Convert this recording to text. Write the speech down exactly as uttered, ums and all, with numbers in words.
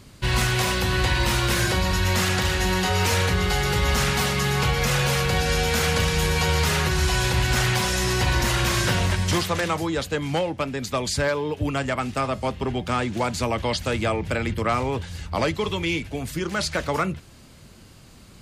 Justament avui estem molt pendents del cel. Una llevantada pot provocar aiguats a la costa i al prelitoral. Eloi Cordomí, confirmes que cauran